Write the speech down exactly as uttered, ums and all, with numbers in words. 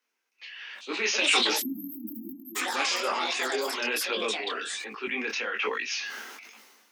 Moving central to west of the Ontario-Manitoba border, including the territories.